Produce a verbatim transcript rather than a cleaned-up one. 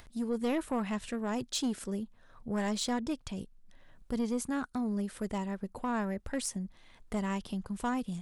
You will therefore have to write chiefly what I shall dictate, but it is not only for that I require a person that I can confide in.